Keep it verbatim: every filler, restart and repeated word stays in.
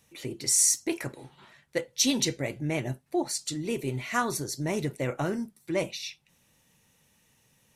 It's despicable that gingerbread men are forced to live in houses made of their own flesh.